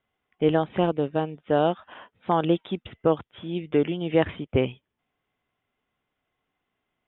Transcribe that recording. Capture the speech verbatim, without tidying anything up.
Les Lancers de Windsor sont l'équipe sportive de l'université.